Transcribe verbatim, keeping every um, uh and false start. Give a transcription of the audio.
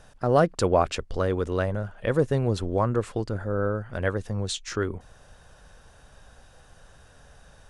I liked to watch a play with Lena. Everything was wonderful to her, and everything was true.